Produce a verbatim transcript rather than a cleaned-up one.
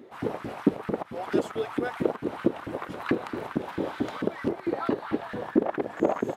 Hold this really quick.